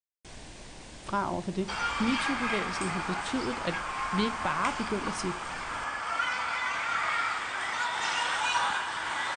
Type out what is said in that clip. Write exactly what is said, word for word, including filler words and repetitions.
fra over for det. MeToo-bevægelsen har betydet, at vi ikke bare begynder at sige,